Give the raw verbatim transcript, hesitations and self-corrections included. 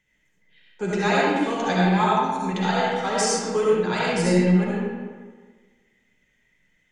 Begleitend wird ein Jahrbuch mit allen preisgekrönten Einsendungen